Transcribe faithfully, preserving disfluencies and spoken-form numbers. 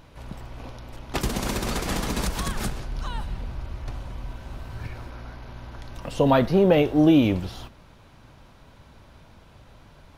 So my teammate leaves.